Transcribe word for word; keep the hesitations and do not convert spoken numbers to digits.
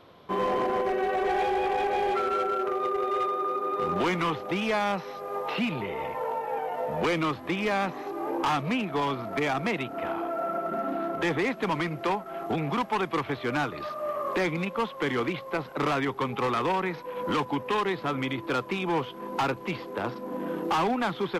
Buenos días, Chile. Buenos días, amigos de América. Desde este momento, un grupo de profesionales, técnicos, periodistas, radiocontroladores, locutores administrativos, artistas, aúna sus